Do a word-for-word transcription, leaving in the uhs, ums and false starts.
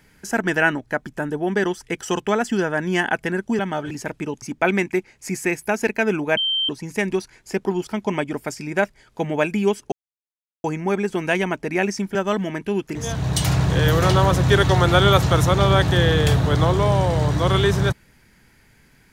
César Medrano, capitán de bomberos, exhortó a la ciudadanía a tener cuidado al utilizar pirotécnicos, principalmente si se está cerca del lugar donde los incendios se produzcan con mayor facilidad, como baldíos o, o inmuebles donde haya materiales inflados al momento de utilizar. Eh, bueno, nada más aquí recomendarle a las personas, ¿verdad?, que pues no lo no realicen